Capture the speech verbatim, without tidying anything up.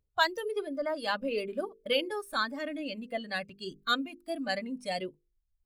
పంతొమ్మిది వందల యాభై ఏడులో రెండో సాధారణ ఎన్నికల నాటికి అంబేద్కర్ మరణించారు.